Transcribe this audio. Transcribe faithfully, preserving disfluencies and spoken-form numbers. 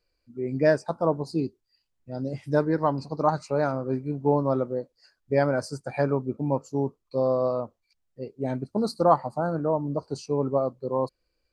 بإنجاز حتى لو بسيط. يعني ده بيرفع من ثقة الواحد شوية، يعني لما بيجيب جون ولا بي... بيعمل اسيست حلو بيكون مبسوط. آه، يعني بتكون استراحة، فاهم، اللي هو من ضغط الشغل بقى، الدراسة.